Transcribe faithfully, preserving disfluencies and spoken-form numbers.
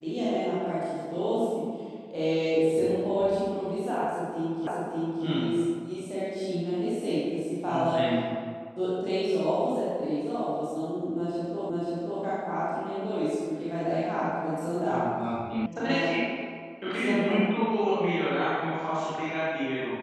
né, na parte de doce, eh, você não pode improvisar, você tem que você tem que Hum. seguir certinho a receita. Se fala Sim. do três ovos, é três ovos, não não adianta colo não adianta colocar quatro nem dois, porque vai dar errado, vai desandar. Ah, sim. Sabia que Mas eu queria você muito melhorar como eu faço brigadeiro.